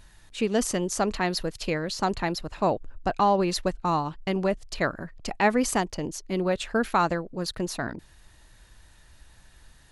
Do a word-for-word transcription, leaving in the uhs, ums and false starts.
She listened, sometimes with tears, sometimes with hope, but always with awe and with terror, to every sentence in which her father was concerned.